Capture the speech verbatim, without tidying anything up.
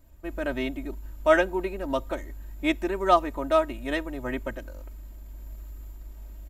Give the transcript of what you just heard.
பெற வேண்டியும் பழங்குடியின மக்கள் இத்திருவிழாவை கொண்டாடி இறைவனை வழிபட்டனர்.